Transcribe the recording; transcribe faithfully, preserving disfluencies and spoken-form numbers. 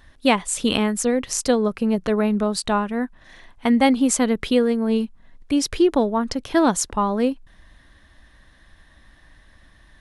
"Yes," he answered, still looking at the Rainbow's Daughter, and then he said appealingly, "These people want to kill us, Polly."